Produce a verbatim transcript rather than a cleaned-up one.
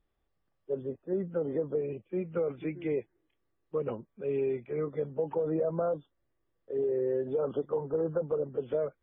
del distrito, el jefe de distrito, así que, bueno, eh, creo que en pocos días más eh, ya se concreta para empezar